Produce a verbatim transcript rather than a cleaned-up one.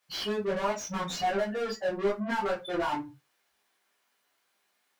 Així però, són cèlebres a l'urna electoral.